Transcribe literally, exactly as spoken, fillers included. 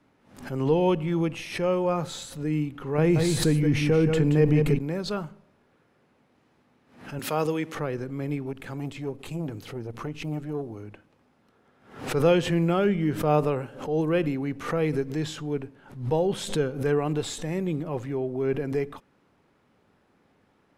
And Lord, you would show us the grace that you showed to Nebuchadnezzar. And Father, we pray that many would come into your kingdom through the preaching of your word. For those who know you, Father, already, we pray that this would bolster their understanding of your word and their